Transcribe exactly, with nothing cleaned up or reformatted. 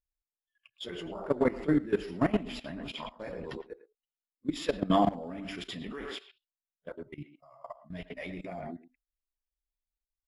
So to work our way through this range thing, let's talk about it a little bit. We set the nominal range was ten degrees. That would be uh, making eighty-five